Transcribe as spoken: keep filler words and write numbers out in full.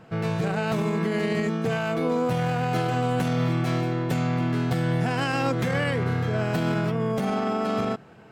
How great thou art. How great thou art.